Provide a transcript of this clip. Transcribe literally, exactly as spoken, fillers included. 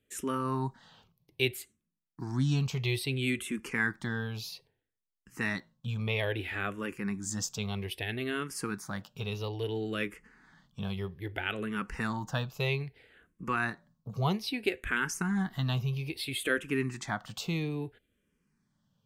slow. It's reintroducing you to characters that you may already have like an existing understanding of. So it's like, it is a little like, you know, you're, you're battling uphill type thing. But once you get past that, and I think you get, so you start to get into chapter two,